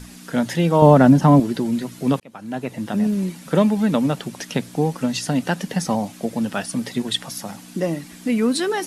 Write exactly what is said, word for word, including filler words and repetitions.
그런 트리거라는 상황을 우리도 운 없게 만나게 된다면 음. 그런 부분이 너무나 독특했고 그런 시선이 따뜻해서 꼭 오늘 말씀을 드리고 싶었어요. 네. 근데 요즘에